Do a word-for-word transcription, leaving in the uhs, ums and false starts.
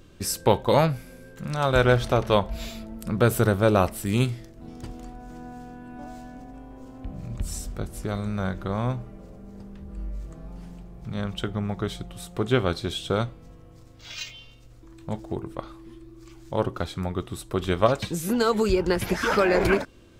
Spoko, ale reszta to bez rewelacji. Nic specjalnego. Nie wiem, czego mogę się tu spodziewać jeszcze. O kurwa. Orka się mogę tu spodziewać. Znowu jedna z tych cholernych...